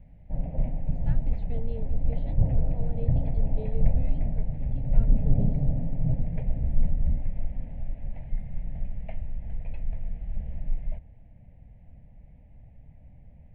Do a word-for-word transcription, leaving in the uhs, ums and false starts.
Staff is friendly and efficient, accommodating and delivering a pretty fast service.